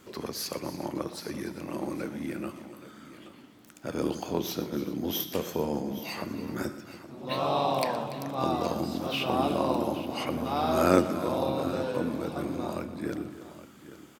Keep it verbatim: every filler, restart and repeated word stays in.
والسلام على سيدنا ونبينا أبي القاسم المصطفى محمد. اللهم صل على محمد وعلى محمد وعجل